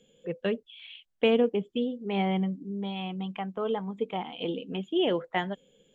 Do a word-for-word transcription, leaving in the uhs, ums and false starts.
que estoy, pero que sí, me, me, me encantó la música, el- me sigue gustando